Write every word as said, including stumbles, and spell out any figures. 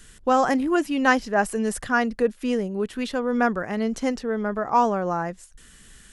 Well, and who has united us in this kind good feeling which we shall remember and intend to remember all our lives?